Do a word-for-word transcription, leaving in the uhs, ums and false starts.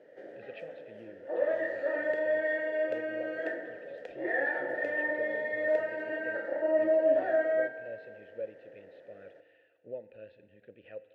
There's a chance for you to come back and say, I would love it. You can just cast this conversation to one person that you think needs to hear, one person who's ready to be inspired, one person who could be helped